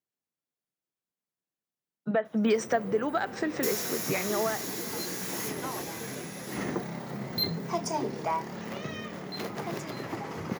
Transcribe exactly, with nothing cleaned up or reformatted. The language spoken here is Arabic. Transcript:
بس بيستبدلوه بقى بفلفل أسود، يعني هو 타짜입니다. 타짜입니다.